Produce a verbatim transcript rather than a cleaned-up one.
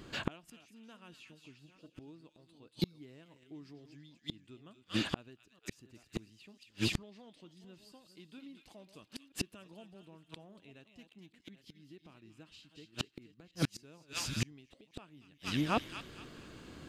Alors c'est une narration que je vous propose entre hier, aujourd'hui et demain, avec cette exposition, plongeant entre mille neuf cents et deux mille trente. C'est un grand bond dans le temps et la technique utilisée par les architectes et bâtisseurs du métro parisien.